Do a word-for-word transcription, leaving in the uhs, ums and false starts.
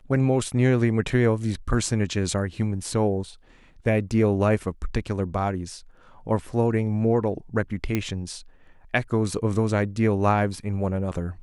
When most nearly material of these personages are human souls, the ideal life of particular bodies, or floating mortal reputations, echoes of those ideal lives in one another.